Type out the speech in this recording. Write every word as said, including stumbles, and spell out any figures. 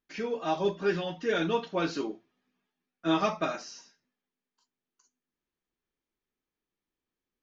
Kyo a représenté un autre oiseau, un rapace.